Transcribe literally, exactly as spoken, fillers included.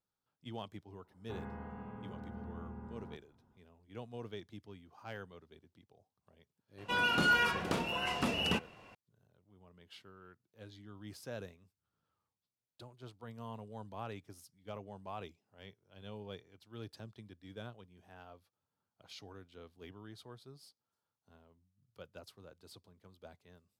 You want people who are committed. You want people who are motivated. You know, you don't motivate people, you hire motivated people, right? Uh, we want to make sure as you're resetting, don't just bring on a warm body because you got a warm body, right? I know like it's really tempting to do that when you have a shortage of labor resources, uh, but that's where that discipline comes back in.